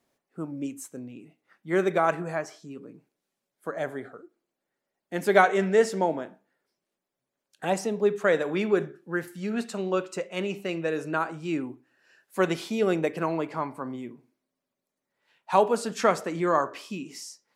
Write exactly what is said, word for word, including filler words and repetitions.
who meets the need. You're the God who has healing for every hurt. And so God, in this moment, I simply pray that we would refuse to look to anything that is not you for the healing that can only come from you. Help us to trust that you're our peace,